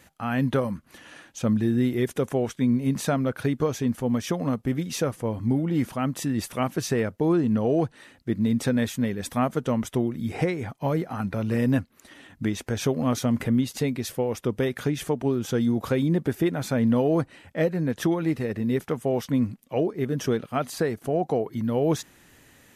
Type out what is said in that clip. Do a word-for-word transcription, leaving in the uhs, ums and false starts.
ejendom. Som led i efterforskningen indsamler Kripos informationer og beviser for mulige fremtidige straffesager både i Norge, ved den internationale straffedomstol i Haag og i andre lande. Hvis personer, som kan mistænkes for at stå bag krigsforbrydelser i Ukraine, befinder sig i Norge, er det naturligt, at en efterforskning og eventuel retssag foregår i Norge.